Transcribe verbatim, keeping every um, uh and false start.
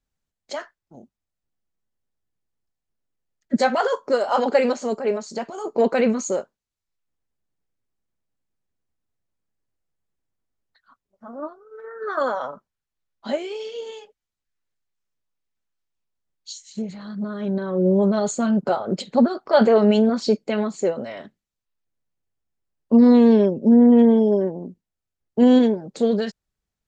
ジャ、ジャパドッグ、あ、わかります、わかります。ジャパドッグわかります。ああ、ええ、知らないな、オーナーさんか。ジャパドッグはでもみんな知ってますよね。うん、うん、うん、そうです。